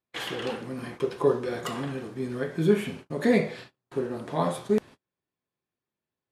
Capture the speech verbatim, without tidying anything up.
so that when I put the cord back on, it'll be in the right position. Okay, put it on pause, please.